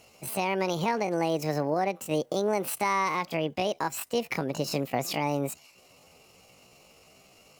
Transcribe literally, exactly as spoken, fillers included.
The ceremony held in Leeds was awarded to the England star after he beat off stiff competition for Australians.